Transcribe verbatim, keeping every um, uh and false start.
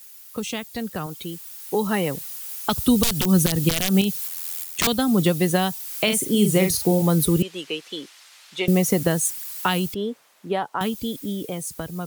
कोशैक्टन county, Ohio. अक्टूबर दो हज़ार ग्यारह में चौदह मुजव्वज़ा एस ई ज़ेड्स को मंजूरी दी गई थी, जिनमें से दस आई टी या आई टी ई एस पर